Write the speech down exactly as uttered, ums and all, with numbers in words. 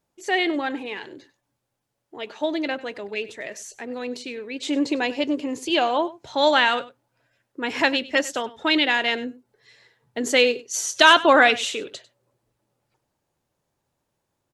pizza in one hand, like holding it up like a waitress. I'm going to reach into my hidden conceal, pull out my heavy pistol, point it at him, and say, "Stop or I shoot."